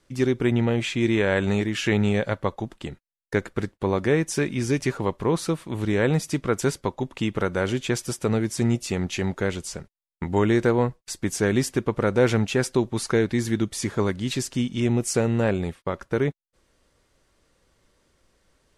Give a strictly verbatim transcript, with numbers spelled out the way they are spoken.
лидеры, принимающие реальные решения о покупке. Как предполагается, из этих вопросов в реальности процесс покупки и продажи часто становится не тем, чем кажется. Более того, специалисты по продажам часто упускают из виду психологические и эмоциональные факторы,